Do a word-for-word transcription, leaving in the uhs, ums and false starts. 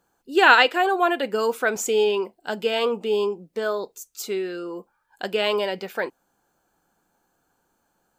Yeah, I kind of wanted to go from seeing a gang being built to a gang in a different